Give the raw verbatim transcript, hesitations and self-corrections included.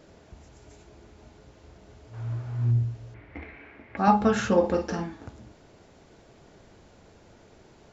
Папа шепотом: